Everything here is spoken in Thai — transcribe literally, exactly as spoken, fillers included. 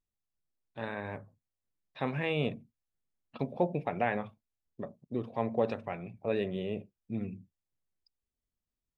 อ่าทำให้ควบควบคุมฝันได้เนาะแบบดูดความกลัวจากฝันอะไรอย่างนี้อืม